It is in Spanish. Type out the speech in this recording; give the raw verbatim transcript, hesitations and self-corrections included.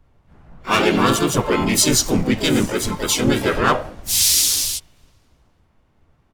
Además, los aprendices compiten en presentaciones de rap.